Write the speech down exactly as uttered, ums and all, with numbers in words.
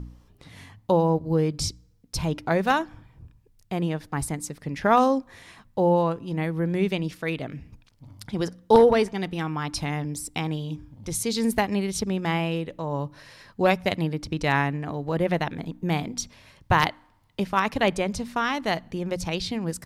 or would take over any of my sense of control, or, you know, remove any freedom. It was always going to be on my terms. Any decisions that needed to be made, or work that needed to be done, or whatever that me- meant. But if I could identify that the invitation was